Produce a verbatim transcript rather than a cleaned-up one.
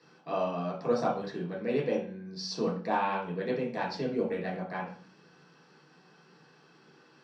เอ่อโทรศัพท์มือถือมันไม่ได้เป็นส่วนกลางหรือไม่ได้เป็นการเชื่อมโยงใดๆกับการ